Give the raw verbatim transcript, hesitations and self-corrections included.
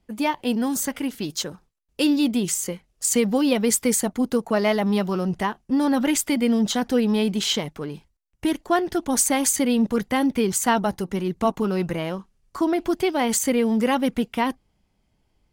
e non sacrificio. Egli disse: se voi aveste saputo qual è la mia volontà, non avreste denunciato i miei discepoli. Per quanto possa essere importante il sabato per il popolo ebreo, come poteva essere un grave peccato